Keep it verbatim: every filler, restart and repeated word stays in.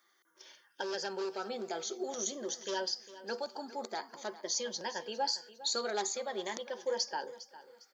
El desenvolupament dels usos industrials no pot comportar afectacions negatives sobre la seva dinàmica forestal.